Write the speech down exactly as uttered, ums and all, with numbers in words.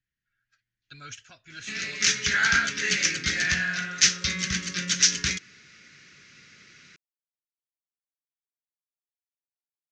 The most popular story.